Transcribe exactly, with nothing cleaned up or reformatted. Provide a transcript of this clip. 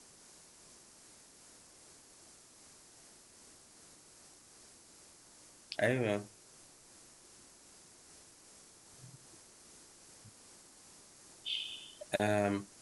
ايوه. أم.